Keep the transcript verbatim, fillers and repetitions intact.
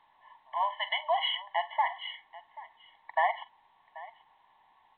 both in English and French. Nice.